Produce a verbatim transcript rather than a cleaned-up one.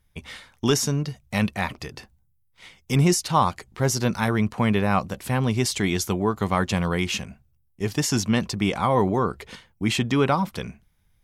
listened and acted. In his talk, President Eyring pointed out that family history is the work of our generation. If this is meant to be our work, we should do it often.